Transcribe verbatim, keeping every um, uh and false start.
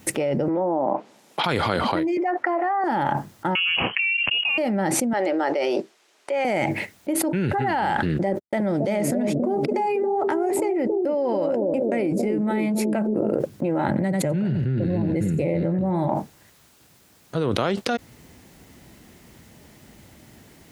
ですけれども、はいはいはい、羽田からあで、まあ、島根まで行ってでそこからだったので、うんうんうん、その飛行機代を合わせるとやっぱりじゅうまんえん近くにはなっちゃうかなと思うんですけれども、あでも大体